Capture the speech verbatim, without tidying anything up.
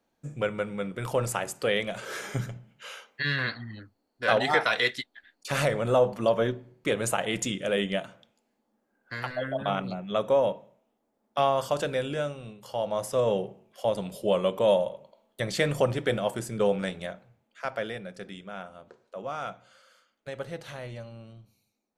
เหมือนเหมือนเหมือนเป็นคนสายสเตรงอ่ะ อืมอืมเดี๋ยวแต่ว่าอันนี้คือสายเอจิใช่เหมือนเราเราไปเปลี่ยนเป็นสายเอจิอะไรอย่างเงี้ยอือะไรประมาณนั้นมแล้วก็เออเขาจะเน้นเรื่อง core muscle พอสมควรแล้วก็อย่างเช่นคนที่เป็น office syndrome อะไรอย่างเงี้ยถ้าไปเล่นน่ะจะดีมากครับแต่ว่าในประเทศไทยยัง